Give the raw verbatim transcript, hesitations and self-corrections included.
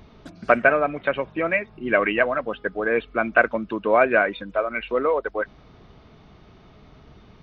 El pantano da muchas opciones y la orilla, bueno, pues te puedes plantar con tu toalla y sentado en el suelo o te puedes